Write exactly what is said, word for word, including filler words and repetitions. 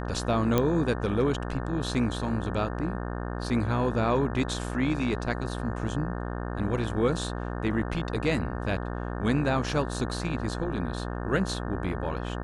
Dost thou know that the lowest people sing songs about thee, sing how thou didst free the attackers from prison, and what is worse, they repeat again that when thou shalt succeed his holiness, rents will be abolished.